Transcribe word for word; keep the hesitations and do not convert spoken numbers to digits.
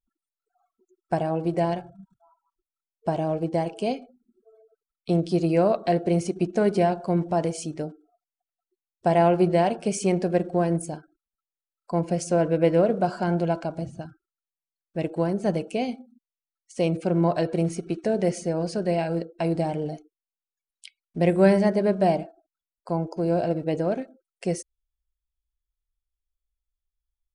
¿Para olvidar? ¿Para olvidar qué? Inquirió el principito ya compadecido. Para olvidar que siento vergüenza, confesó el bebedor bajando la cabeza. ¿Vergüenza de qué? Se informó el principito deseoso de ayudarle. Vergüenza de beber, concluyó el bebedor, que